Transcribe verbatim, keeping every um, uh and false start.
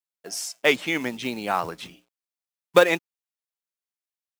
a human genealogy. But in